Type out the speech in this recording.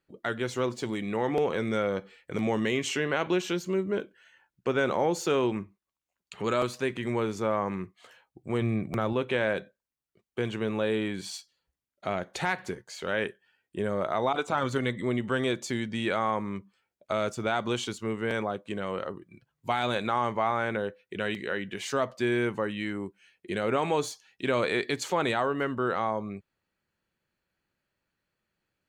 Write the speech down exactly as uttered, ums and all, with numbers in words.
I guess, relatively normal in the in the more mainstream abolitionist movement. But then also, what I was thinking was um, when when I look at Benjamin Lay's uh, tactics, right? You know, a lot of times when it, when you bring it to the um uh, to the abolitionist movement, like, you know, violent, non-violent, or, you know, are you, are you disruptive? Are you, you know, it almost, you know, it, it's funny. I remember um.